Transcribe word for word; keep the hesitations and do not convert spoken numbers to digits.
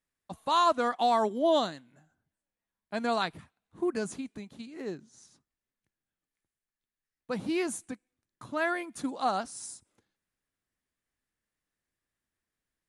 Father are one. And they're like, who does he think he is? But he is declaring to us